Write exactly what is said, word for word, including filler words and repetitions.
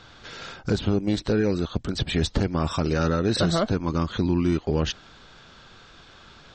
ეს მინისტერიალზე ხა პრინციპში ეს თემა ახალი არ არის, ეს თემა განხილული იყო